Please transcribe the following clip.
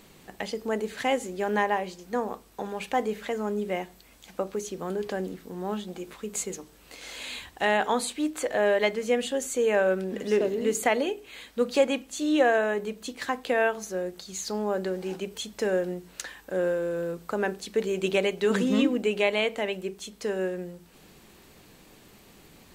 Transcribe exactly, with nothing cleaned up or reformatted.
achète-moi des fraises, il y en a là. Je dis non, on mange pas des fraises en hiver, c'est pas possible. En automne, on mange des fruits de saison. Euh, ensuite, euh, la deuxième chose, c'est euh, le, le, salé. le salé. Donc, il y a des petits, euh, des petits crackers euh, qui sont euh, des, des petites, euh, euh, comme un petit peu des, des galettes de riz mm-hmm. ou des galettes avec des petites... Euh,